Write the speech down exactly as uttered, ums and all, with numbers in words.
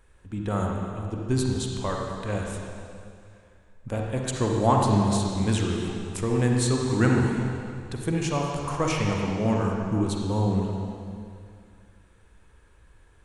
be done of the business part of death. That extra wantonness of misery, thrown in so grimly, to finish off the crushing of a mourner who was alone.